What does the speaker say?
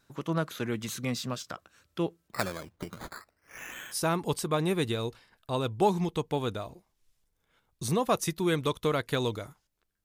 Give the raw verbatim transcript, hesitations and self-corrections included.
ことなくそれを実現しましたと彼は言っています。Sám od seba nevedel, ale Boh mu to povedal. Znova citujem doktora Kelloga.